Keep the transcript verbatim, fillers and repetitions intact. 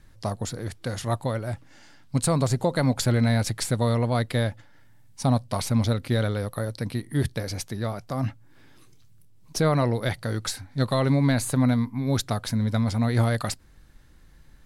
kun se yhteys rakoilee. Mutta se on tosi kokemuksellinen ja siksi se voi olla vaikea sanottaa semmoisella kielellä, joka jotenkin yhteisesti jaetaan. Se on ollut ehkä yksi, joka oli mun mielestä semmoinen muistaakseni, mitä mä sanoin ihan ekasta.